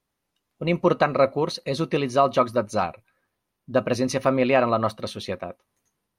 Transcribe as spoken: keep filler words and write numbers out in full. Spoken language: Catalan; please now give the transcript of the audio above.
Un important recurs és utilitzar els jocs d'atzar, de presència familiar en la nostra societat.